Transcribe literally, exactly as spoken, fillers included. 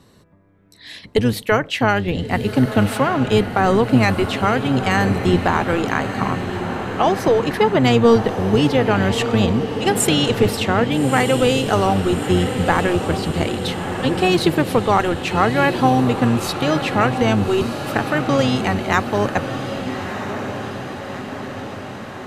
It will start charging, and you can confirm it by looking at the charging and the battery icon. Also, if you have enabled widget on your screen, you can see if it's charging right away along with the battery percentage. In case if you forgot your charger at home, you can still charge them with preferably an Apple app.